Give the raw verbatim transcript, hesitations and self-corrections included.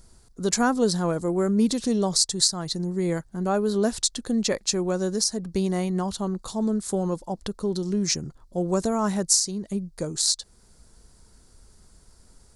The travellers, however, were immediately lost to sight in the rear, and I was left to conjecture whether this had been a not uncommon form of optical delusion, or whether I had seen a ghost.